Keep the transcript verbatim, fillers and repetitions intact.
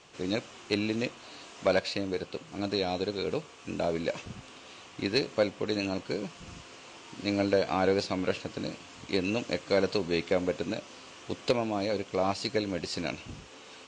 കഴിഞ്ഞാൽ എല്ലിന് ബലക്ഷയം വരുത്തും. അങ്ങനത്തെ യാതൊരു കേടും ഉണ്ടാവില്ല. ഇത് പൽപ്പൊടി നിങ്ങൾക്ക് നിങ്ങളുടെ ആരോഗ്യ സംരക്ഷണത്തിന് എന്നും എക്കാലത്തും ഉപയോഗിക്കാൻ പറ്റുന്ന ഉത്തമമായ ഒരു ക്ലാസിക്കൽ മെഡിസിനാണ്.